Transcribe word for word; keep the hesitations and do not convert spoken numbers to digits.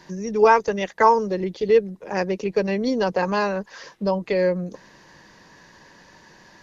doivent tenir compte de l'équilibre avec l'économie, notamment. Donc, euh,